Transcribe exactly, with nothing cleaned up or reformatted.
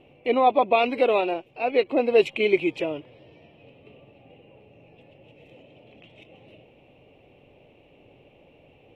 इनू आपां बंद करवाना। आ वेखो इहदे विच की लिखीचा हुण